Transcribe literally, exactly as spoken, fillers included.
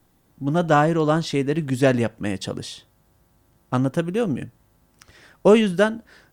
buna dair olan şeyleri güzel yapmaya çalış. Anlatabiliyor muyum? O yüzden